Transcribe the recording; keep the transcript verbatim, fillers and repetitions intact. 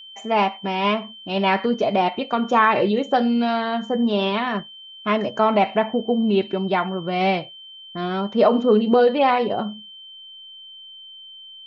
Đạp mà ngày nào tôi chạy đạp với con trai ở dưới sân ờ, sân nhà á. Hai mẹ con đạp ra khu công nghiệp vòng vòng rồi về. Ờ, thì ông thường đi bơi với ai vậy?